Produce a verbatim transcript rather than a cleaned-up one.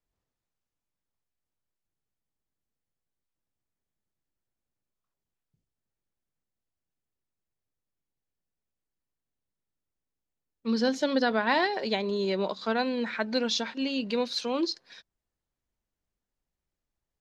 مسلسل متابعاه يعني مؤخرا، حد رشح لي جيم اوف ثرونز.